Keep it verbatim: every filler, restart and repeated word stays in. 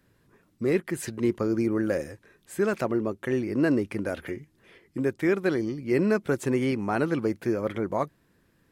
மேற்கு சிட்னி பகுதியில் உள்ள சில தமிழ் மக்கள் என்ன நினைக்கின்றார்கள்? இந்த தேர்தலில் என்ன பிரச்சனையை மனதில் வைத்து அவர்கள் வாக்கு